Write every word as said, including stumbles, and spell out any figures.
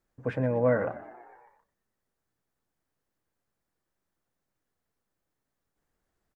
不是那个味儿了。